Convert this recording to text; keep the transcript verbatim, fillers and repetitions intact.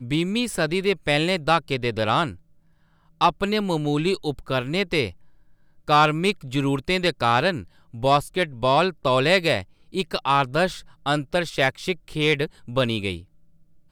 बीहमीं सदी दे पैह्‌लें द्हाके दे दुरान, अपने ममूली उपकरणें ते कार्मिक जरूरतें दे कारण बास्केटबॉल तौले गै इक आदर्श अंतर-शैक्षिक खेढ बनी गेई।